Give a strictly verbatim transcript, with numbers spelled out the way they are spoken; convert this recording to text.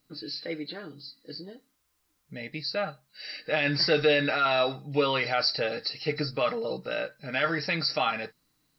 This is Davy Jones, isn't it? Maybe so. And so then uh, Willie has to, to kick his butt a little bit, and everything's fine.